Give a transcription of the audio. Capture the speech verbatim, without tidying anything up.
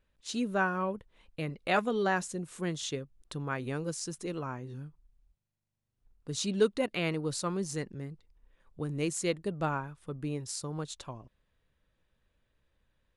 She vowed an everlasting friendship to my younger sister Eliza, but she looked at Annie with some resentment when they said goodbye for being so much taller.